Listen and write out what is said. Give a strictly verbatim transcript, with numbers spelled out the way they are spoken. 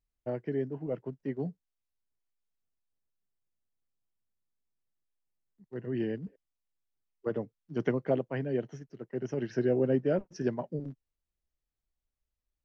Estaba queriendo jugar contigo. Bueno, bien. Bueno, yo tengo acá la página abierta. Si tú la quieres abrir, sería buena idea. Se llama un.